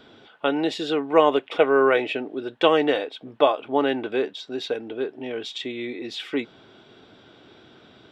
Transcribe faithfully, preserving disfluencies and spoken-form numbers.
And this is a rather clever arrangement with a dinette, but one end of it, this end of it, nearest to you, is free.